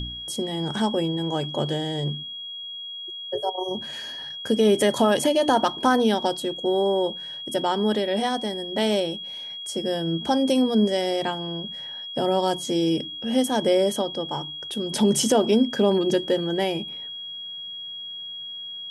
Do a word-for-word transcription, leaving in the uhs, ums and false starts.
진행하고 있는 거 있거든. 그래서 그게 이제 거의 세 개 다 막판이어가지고 이제 마무리를 해야 되는데 지금 펀딩 문제랑 여러 가지 회사 내에서도 막 좀 정치적인 그런 문제 때문에